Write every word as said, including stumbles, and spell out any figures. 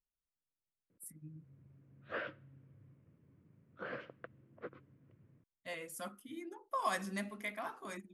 Sim. É, só que não pode, né? Porque é aquela coisa.